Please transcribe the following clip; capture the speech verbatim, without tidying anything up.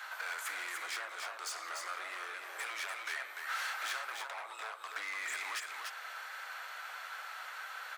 في مجال الهندسة المعمارية له جانبين، جانب متعلق بالمجتمع